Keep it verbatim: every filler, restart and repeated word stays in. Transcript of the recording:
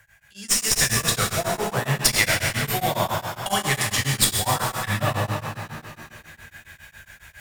easiest and most affordable way to get a beautiful lawn. All you have to do is water and mow.